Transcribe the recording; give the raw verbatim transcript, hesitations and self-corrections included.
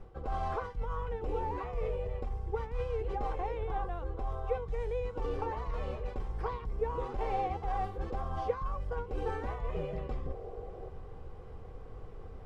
Come on and wave, wave your hand. You can even clap, clap your hands. Show some sign.